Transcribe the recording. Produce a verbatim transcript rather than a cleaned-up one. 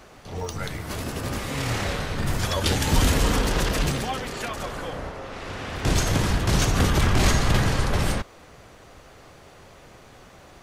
Already. Firing Salvo core.